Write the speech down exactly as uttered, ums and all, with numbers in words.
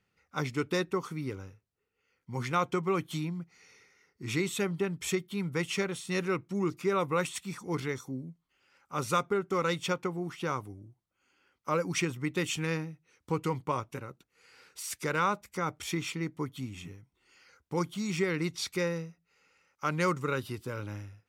až do této chvíle. Možná to bylo tím, že jsem den předtím večer snědl půl kila vlašských ořechů a zapil to rajčatovou šťávou. Ale už je zbytečné potom pátrat. Zkrátka přišly potíže. Potíže lidské a neodvratitelné.